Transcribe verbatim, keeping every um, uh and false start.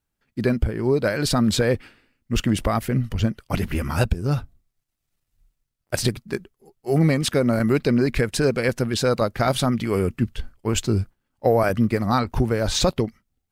i den periode, der alle sammen sagde, nu skal vi spare femten procent, og det bliver meget bedre. Altså, det, det, unge mennesker, når jeg mødte dem nede i cafeteriet bagefter, vi sad og drak kaffe sammen, de var jo dybt rystede over, at en general kunne være så dum